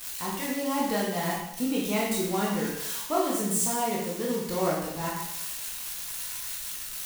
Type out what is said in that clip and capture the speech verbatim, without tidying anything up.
After he had done that, he began to wonder what was inside of the little door at the back